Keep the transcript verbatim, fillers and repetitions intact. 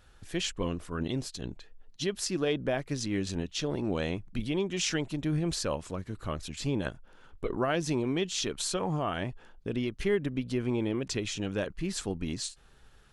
Fishbone for an instant. Gypsy laid back his ears in a chilling way, beginning to shrink into himself like a concertina, but rising amidships so high that he appeared to be giving an imitation of that peaceful beast.